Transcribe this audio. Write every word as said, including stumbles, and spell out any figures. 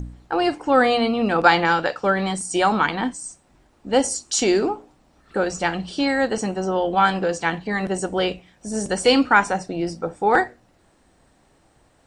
And we have chlorine, and you know by now that chlorine is Cl minus. This two goes down here. This invisible one goes down here invisibly. This is the same process we used before.